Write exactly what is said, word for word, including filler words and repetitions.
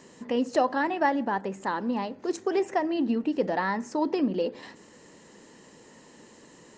कई चौंकाने वाली बातें सामने आई। कुछ पुलिसकर्मी ड्यूटी के दौरान सोते मिले,